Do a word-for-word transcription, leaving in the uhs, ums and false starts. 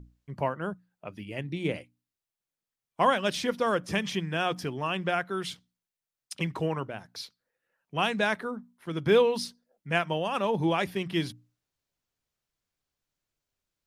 partner of the N B A. All right, let's shift our attention now to linebackers and cornerbacks. Linebacker for the Bills, Matt Milano, who I think is